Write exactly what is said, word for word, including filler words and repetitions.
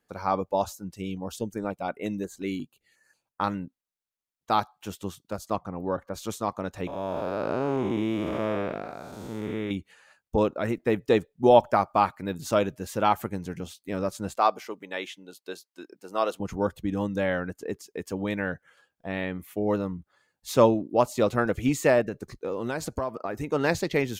that have a Boston team or something like that in this league, and that just does that's not going to work. That's just not going to take. But I think they've they've walked that back, and they've decided the South Africans are just, you know, that's an established rugby nation. There's there's there's not as much work to be done there, and it's it's it's a winner um for them. So what's the alternative? He said that the, unless the problem, I think unless they change this